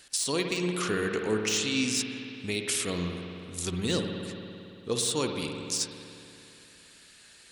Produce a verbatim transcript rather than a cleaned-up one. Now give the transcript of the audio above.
Soybean curd or cheese made from the milk of soybeans.